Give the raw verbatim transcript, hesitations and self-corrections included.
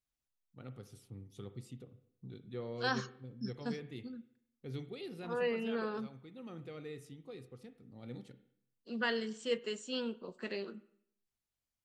Bueno, pues es un solo quizito. Yo, yo, yo, Ah, yo confío en ti. Es un quiz, o sea, no es un ay, parcial. O sea, no. un quiz normalmente vale cinco o diez por ciento, no vale mucho. Vale siete cinco creo.